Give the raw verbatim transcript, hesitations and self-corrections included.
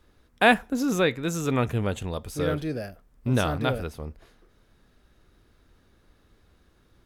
Eh, this is like this is an unconventional episode. We don't do that. Let's no, not, not for this one.